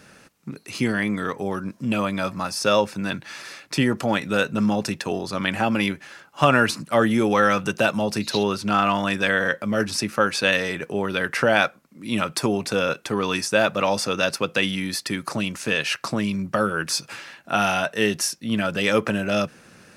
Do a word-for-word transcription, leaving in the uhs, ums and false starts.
hearing or, or knowing of myself. And then to your point, the, the multi-tools. I mean, how many hunters are you aware of that that multi-tool is not only their emergency first aid or their trap, you know, tool to, to release that, but also that's what they use to clean fish, clean birds. Uh, it's, you know, they open it up